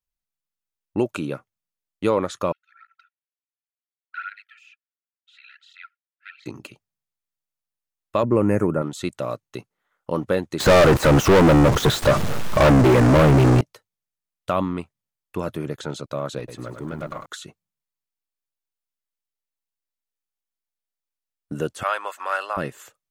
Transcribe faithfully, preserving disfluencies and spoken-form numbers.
Lukija Joonas Kautaranta. Äänitys Silensio, Helsinki. Pablo Nerudan sitaatti on Pentti Saaritsan suomennoksesta Andien mainingit. Tammi tuhatyhdeksänsataaseitsemänkymmentäkaksi. The time of my life